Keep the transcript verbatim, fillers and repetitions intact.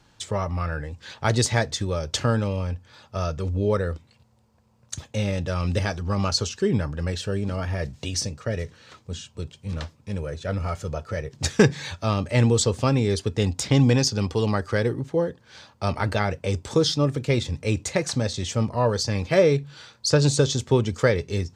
fraud monitoring. I just had to uh, turn on uh, the water, and um, they had to run my social security number to make sure, you know, I had decent credit, which, which you know, anyways, y'all know how I feel about credit. um, and what's so funny is within ten minutes of them pulling my credit report, um, I got a push notification, a text message from Aura saying, hey, such and such has pulled your credit. Is